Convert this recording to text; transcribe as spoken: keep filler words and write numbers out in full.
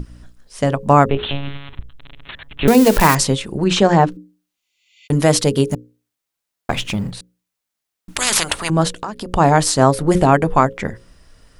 said Barbicane. During the passage, we shall have investigate the questions. At present, we must occupy ourselves with our departure.